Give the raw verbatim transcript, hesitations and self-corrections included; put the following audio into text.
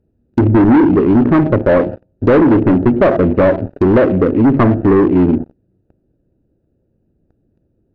If they need the income support, then they can pick up a job to let the income flow in.